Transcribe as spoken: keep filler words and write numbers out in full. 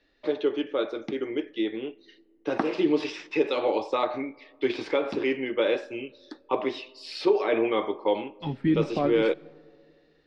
Kann ich dir auf jeden Fall als Empfehlung mitgeben. Tatsächlich muss ich jetzt aber auch sagen, durch das ganze Reden über Essen habe ich so einen Hunger bekommen, Auf jeden dass ich Fall. mir